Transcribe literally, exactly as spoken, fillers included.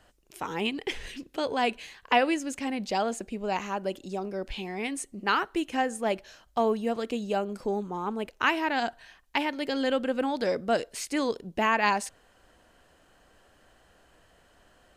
fine. But like, I always was kind of jealous of people that had like younger parents, not because like, oh, you have like a young, cool mom. Like I had a, I had like a little bit of an older, but still badass